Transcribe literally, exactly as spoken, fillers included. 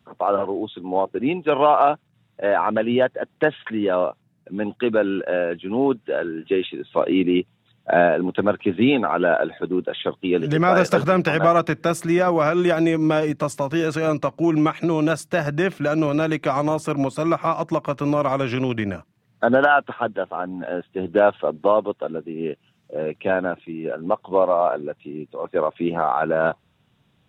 على رؤوس المواطنين جراء عمليات التسلية من قبل جنود الجيش الإسرائيلي المتمركزين على الحدود الشرقية. لماذا استخدمت عبارة التسلية؟ وهل يعني ما تستطيع أن تقول نحن نستهدف لأن هنالك عناصر مسلحة أطلقت النار على جنودنا؟ أنا لا أتحدث عن استهداف الضابط الذي كان في المقبرة التي تعثر فيها على